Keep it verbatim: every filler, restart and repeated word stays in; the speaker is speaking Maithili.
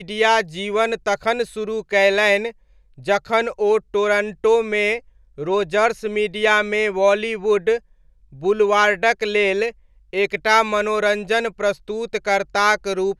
मीडिया जीवन तखन शुरू कयलनि जखन ओ टोरंटोमे रोजर्स मीडियामे बॉलीवुड बुलवार्डक लेल एक टा मनोरञ्जन प्रस्तुतकर्ताक रूपमे काज करय लगलाह।